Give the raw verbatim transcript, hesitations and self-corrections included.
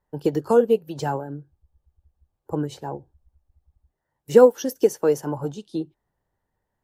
kiedykolwiek widziałem, pomyślał. Wziął wszystkie swoje samochodziki